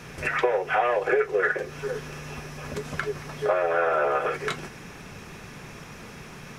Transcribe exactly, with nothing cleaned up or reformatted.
Called Heil Hitler. Uh,